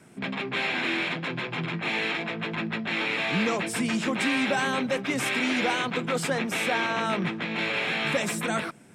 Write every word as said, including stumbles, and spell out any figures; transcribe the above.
Nocí chodívám, ve tě skrývám to, kdo jsem sám. Ve strachu